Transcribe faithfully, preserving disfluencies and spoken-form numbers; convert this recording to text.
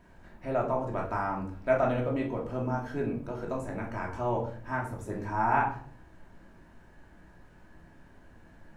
ให้เราต้องปฏิบัติตามและตอนนี้มันก็มีกฎเพิ่มมากขึ้นก็คือต้องใส่หน้ากากเข้าห้างสรรพสินค้า